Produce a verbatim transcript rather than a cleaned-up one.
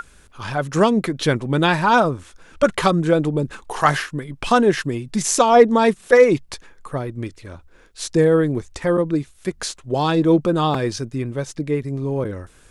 I have drunk it, gentlemen, I have. But come, gentlemen, crush me, punish me, decide my fate, cried Mitya, staring with terribly fixed, wide-open eyes at the investigating lawyer.